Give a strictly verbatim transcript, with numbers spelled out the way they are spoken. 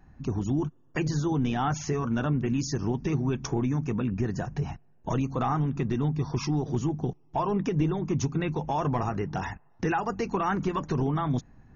कि हुजूर इज्जो नियाज से और नरम दिली से रोते हुए ठोड़ियों के बल गिर जाते हैं, और ये कुरान उनके दिलों के खुशू व खुजू को और उनके दिलों के झुकने को और बढ़ा देता है। तिलावत कुरान के वक्त रोना